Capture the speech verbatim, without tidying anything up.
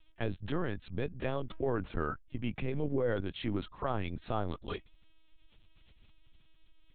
As Durrance bent down towards her, he became aware that she was crying silently.